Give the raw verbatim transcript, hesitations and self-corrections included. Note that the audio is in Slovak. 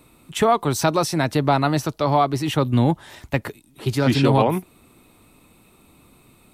čo ako, sadla si na teba a namiesto toho, aby si išiel dnu, tak chytila ti nohu.